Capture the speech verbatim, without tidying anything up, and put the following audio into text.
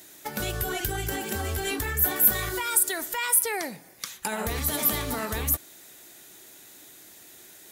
Wiggly, wiggly, wiggly, wiggly, ram, slam, slam. Faster, faster. A ram, slam, slam, a ram,